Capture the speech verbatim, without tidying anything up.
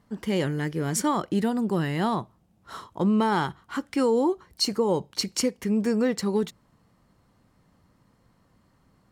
한테 연락이 와서 이러는 거예요. 엄마, 학교, 직업, 직책 등등을 적어주